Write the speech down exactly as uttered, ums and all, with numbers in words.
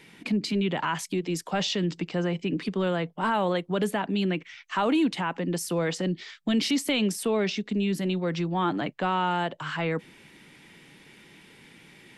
continue to ask you these questions because I think people are like, wow, like, what does that mean? Like, how do you tap into source? And when she's saying source, you can use any word you want, like God, a higher